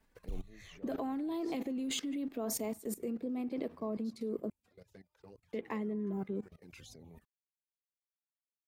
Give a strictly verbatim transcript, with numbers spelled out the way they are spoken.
The online evolutionary process is implemented according to a island model.